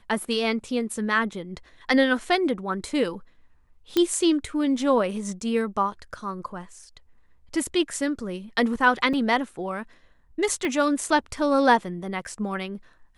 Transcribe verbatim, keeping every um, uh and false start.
as the Antians imagined, and an offended one too. He seemed to enjoy his dear-bought conquest. To speak simply, and without any metaphor, Mister Jones slept till eleven the next morning,